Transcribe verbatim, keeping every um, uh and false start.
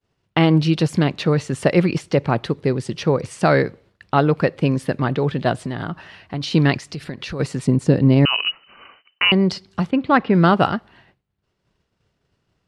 and you just make choices. So every step I took, there was a choice. So I look at things that my daughter does now, and she makes different choices in certain areas. And I think, like your mother,